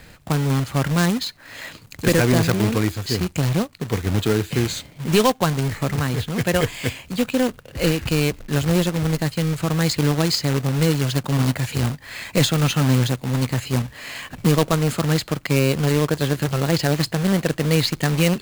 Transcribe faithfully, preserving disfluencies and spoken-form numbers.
cuando informáis. Pero está bien también, esa puntualización. Sí, claro. Porque muchas veces... Digo cuando informáis, ¿no? Pero yo quiero eh, que los medios de comunicación informáis y luego hay pseudomedios de comunicación. Eso no son medios de comunicación. Digo cuando informáis porque no digo que otras veces no lo hagáis. A veces también entretenéis y también